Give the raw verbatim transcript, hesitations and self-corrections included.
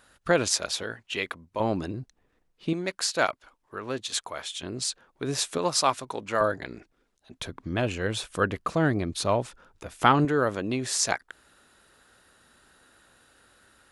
predecessor, Jacob Bowman, he mixed up religious questions with his philosophical jargon and took measures for declaring himself the founder of a new sect.